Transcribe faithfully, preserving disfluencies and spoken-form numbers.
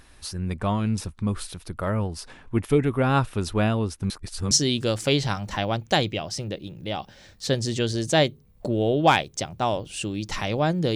in the gowns of most of the girls, would photograph as well as the 是一个非常台湾代表性的饮料，甚至就是在国外讲到属于台湾的